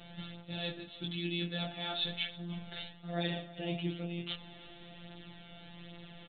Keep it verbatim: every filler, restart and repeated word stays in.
Okay, that's the beauty of that passage. All right, thank you for the